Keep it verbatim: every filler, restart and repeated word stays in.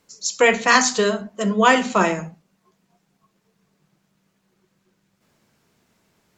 spread faster than wildfire.